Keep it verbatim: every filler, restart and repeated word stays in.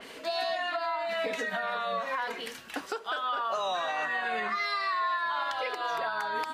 Oh, happy. Oh.